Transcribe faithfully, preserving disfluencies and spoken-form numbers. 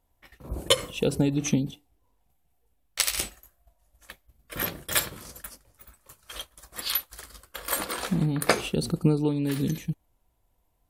Сейчас найду что-нибудь. Угу. Сейчас как назло не найду ничего.